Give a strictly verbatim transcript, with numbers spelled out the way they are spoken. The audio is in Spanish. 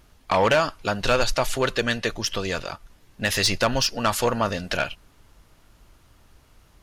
Ahora la entrada está fuertemente custodiada. Necesitamos una forma de entrar.